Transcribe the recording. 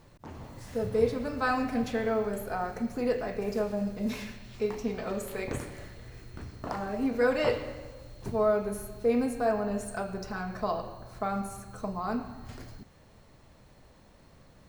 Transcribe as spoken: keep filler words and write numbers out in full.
The Beethoven Violin Concerto was uh, completed by Beethoven in eighteen oh six. Uh, he wrote it for this famous violinist of the time called Franz Clement.